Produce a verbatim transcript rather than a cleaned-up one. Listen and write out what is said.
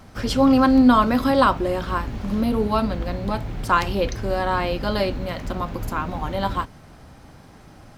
คือช่วงนี้มันนอนไม่ค่อยหลับเลยค่ะไม่รู้ว่าเหมือนกันว่าสาเหตุคืออะไรก็เลยเนี่ยจะมาปรึกษาหมอเนี่ยแหละค่ะ